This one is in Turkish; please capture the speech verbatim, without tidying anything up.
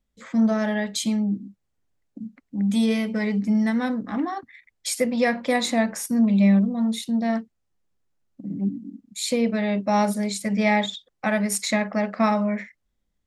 Funda Arar açayım diye böyle dinlemem ama işte bir Yak Gel şarkısını biliyorum. Onun dışında şey böyle bazı işte diğer arabesk şarkıları cover